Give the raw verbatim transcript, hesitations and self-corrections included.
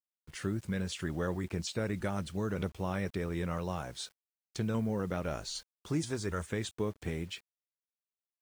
Truth Ministry, where we can study God's Word and apply it daily in our lives. To know more about us, please visit our Facebook page.